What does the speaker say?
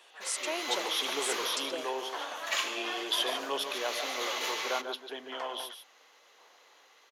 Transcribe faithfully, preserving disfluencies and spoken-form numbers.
por los siglos de los siglos, eh, son los que hacen los, los grandes premios